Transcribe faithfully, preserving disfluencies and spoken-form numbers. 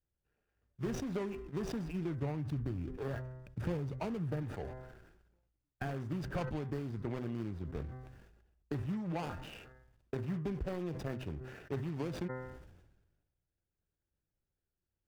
This is this is either going to be uh, for as uneventful as these couple of days at the winter meetings have been. If you watch, if you've been paying attention, if you listen.